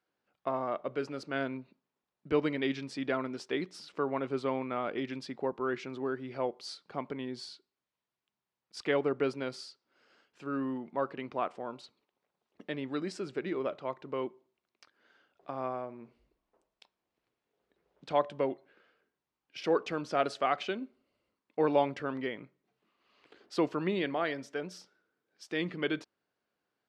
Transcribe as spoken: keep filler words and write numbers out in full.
uh, a businessman building an agency down in the States for one of his own uh, agency corporations where he helps companies scale their business through marketing platforms. And he released this video that talked about um, talked about short-term satisfaction or long-term gain. So for me, in my instance, staying committed to